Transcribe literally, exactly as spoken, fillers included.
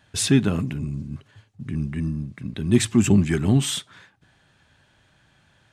C'est d'un, d'une, d'une, d'une, d'une explosion de violence.